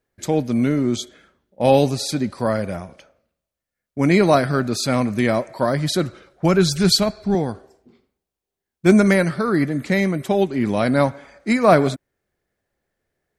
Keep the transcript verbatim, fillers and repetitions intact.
told the news, all the city cried out. When Eli heard the sound of the outcry, he said, "What is this uproar?" Then the man hurried and came and told Eli. Now Eli was